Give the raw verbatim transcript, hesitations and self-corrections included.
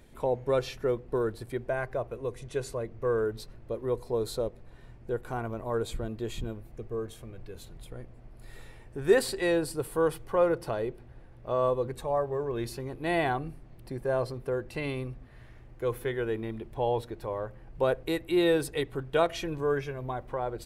called brushstroke birds. If you back up, it looks just like birds, but real close up, they're kind of an artist's rendition of the birds from a distance, right? This is the first prototype of a guitar we're releasing at NAMM two thousand thirteen. Go figure, they named it Paul's guitar. But it is a production version of my private